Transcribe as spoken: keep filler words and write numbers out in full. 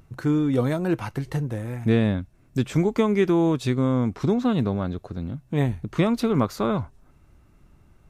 그 영향을 받을 텐데. 네. 근데 중국 경기도 지금 부동산이 너무 안 좋거든요. 네. 부양책을 막 써요.